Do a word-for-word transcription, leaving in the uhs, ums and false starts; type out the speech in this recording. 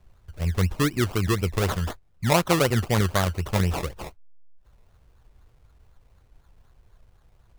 and completely forgive the person. Mark eleven twenty-five to twenty-six.